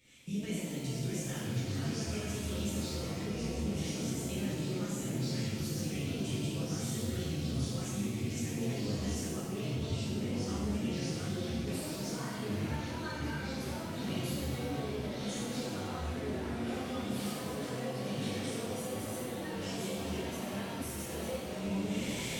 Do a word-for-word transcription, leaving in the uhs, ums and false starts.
Representantes do Estado de acionistas do sistema de informação, do sistema de informação do nosso país, a importância do apoio ao